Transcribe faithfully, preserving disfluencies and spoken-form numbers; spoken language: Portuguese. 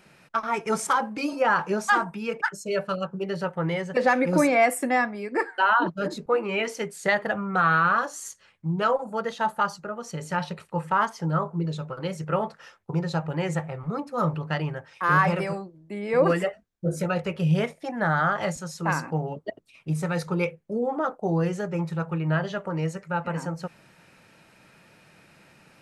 Ai, eu sabia, eu sabia que você ia falar comida japonesa. Você já me Eu conhece, né, amiga? tá, já te conheço, etcétera. Mas não vou deixar fácil para você. Você acha que ficou fácil? Não, comida japonesa e pronto. Comida japonesa é muito amplo, Karina. Eu Ai, quero que meu Deus. escolha. Você vai ter que refinar essa sua Tá, escolha e você vai escolher uma coisa dentro da culinária japonesa que vai aparecer tá. no seu